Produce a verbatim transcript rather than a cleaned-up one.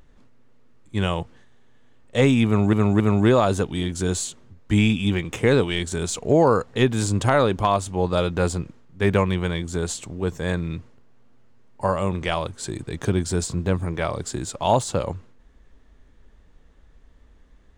you know, A, even, even, even realize that we exist, B, even care that we exist, or it is entirely possible that it doesn't, they don't even exist within our own galaxy. They could exist in different galaxies. Also,